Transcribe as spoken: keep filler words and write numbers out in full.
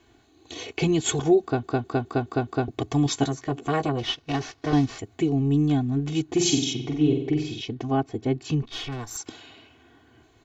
Конец урока, как, как, как, как, как, потому что разговариваешь и останься ты у меня на две тысячи две тысячи двадцать один час.